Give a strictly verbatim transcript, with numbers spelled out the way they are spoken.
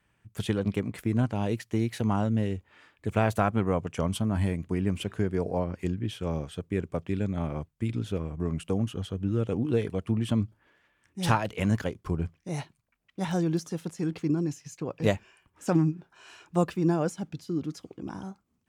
fortæller den gennem kvinder. Der er ikke, det er ikke så meget med... Det plejer at starte med Robert Johnson og Hank Williams, så kører vi over Elvis, og så bliver det Bob Dylan og Beatles og Rolling Stones og så videre derudad, hvor du ligesom ja. tager et andet greb på det. Ja, jeg havde jo lyst til at fortælle kvindernes historie, ja. som, hvor kvinder også har betydet utrolig meget.